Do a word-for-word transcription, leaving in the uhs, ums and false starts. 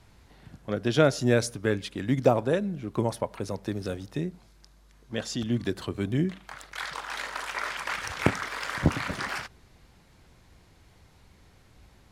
On a déjà un cinéaste belge qui est Luc Dardenne. Je commence par présenter mes invités. Merci Luc d'être venu.